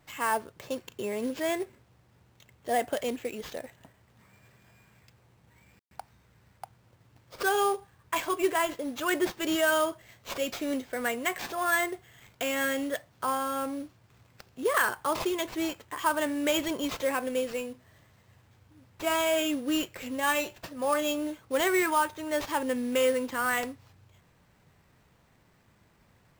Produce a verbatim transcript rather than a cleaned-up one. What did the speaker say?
have pink earrings in that I put in for Easter. So, I hope you guys enjoyed this video. Stay tuned for my next one. And, um, yeah, I'll see you next week. Have an amazing Easter. Have an amazing day, week, night, morning. Whenever you're watching this, have an amazing time.